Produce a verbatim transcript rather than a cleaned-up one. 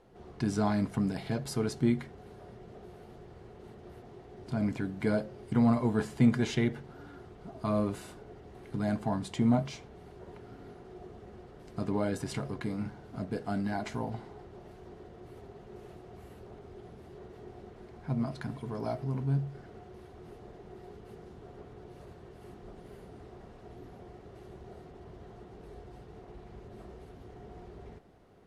design from the hip, so to speak. Design with your gut. You don't want to overthink the shape of your landforms too much. Otherwise they start looking a bit unnatural. Have the mouths kind of overlap a little bit.